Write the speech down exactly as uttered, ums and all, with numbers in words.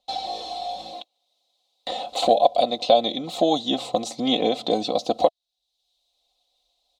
Vorab eine kleine Info hier von Slini elf, der sich aus der